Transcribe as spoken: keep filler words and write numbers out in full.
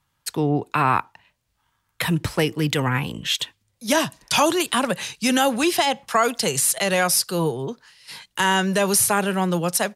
school are completely deranged. Yeah, totally out of it. You know, we've had protests at our school um, that was started on the WhatsApp